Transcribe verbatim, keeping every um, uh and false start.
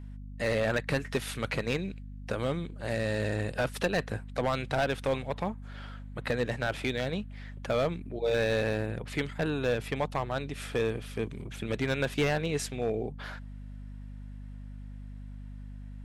آه انا اكلت في مكانين، تمام، آه في ثلاثة طبعا، انت عارف طبعا المقاطعة، المكان اللي احنا عارفينه يعني، تمام. و- وفي محل، في مطعم عندي في في في المدينة اللي انا فيها يعني اسمه